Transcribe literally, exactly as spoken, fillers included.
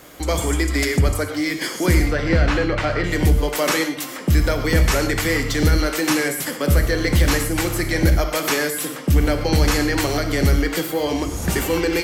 Ba holiday batsakile wo hindza hi halelo a elimu boparini dida we brand page na nothing ness batsakele khenesi mutsikene aba verse kuna bongonya ne mangangena me perform before me